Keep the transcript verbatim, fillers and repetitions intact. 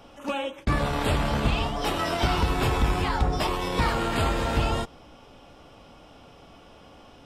Quake.